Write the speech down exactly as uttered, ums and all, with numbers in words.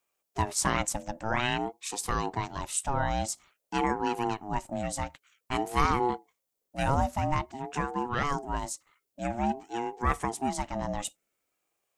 The science of the brain, she's telling great life stories, interweaving it with music. And then, the only thing that drove me wild was, you read, you reference music and then there's